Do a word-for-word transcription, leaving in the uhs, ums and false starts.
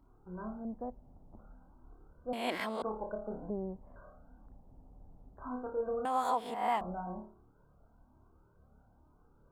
แล้วมันก็แม่ทำตัวปกติดีพอจะไปรู้แล้วว่าเขาคิดแบบนั้น